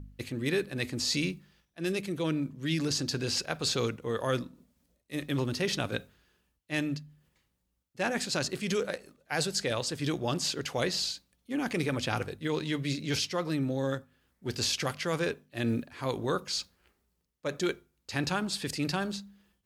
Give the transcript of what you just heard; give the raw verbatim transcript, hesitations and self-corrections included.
they can read it and they can see, and then they can go and re-listen to this episode or our implementation of it. And that exercise, if you do it as it scales, if you do it once or twice, you're not going to get much out of it. You'll you'll be you're struggling more with the structure of it and how it works. But do it ten times, fifteen times,